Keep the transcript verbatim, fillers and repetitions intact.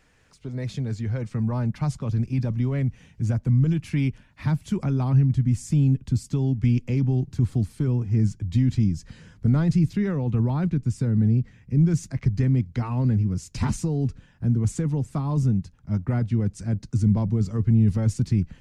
Explanation, as you heard from Ryan Truscott in E W N, is that the military have to allow him to be seen to still be able to fulfill his duties. The ninety-three-year-old arrived at the ceremony in this academic gown, and he was tasseled, and there were several thousand uh, graduates at Zimbabwe's Open University.